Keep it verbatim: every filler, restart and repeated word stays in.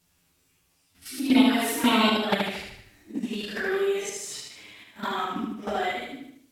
you know, it's not like the earliest, um, but